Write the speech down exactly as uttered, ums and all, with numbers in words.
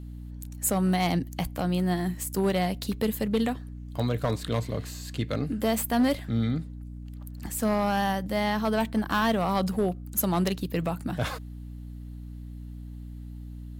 som er et av mine store keeperforbilder. Amerikansk landslagskeeperen? Det stemmer. Mm. Så det hadde vært en ære å ha hatt henne som andre keeper bak meg. Ja.